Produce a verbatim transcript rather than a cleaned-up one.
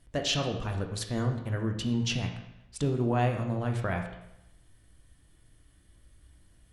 That shuttle pilot was found in a routine check, stowed away on the life raft.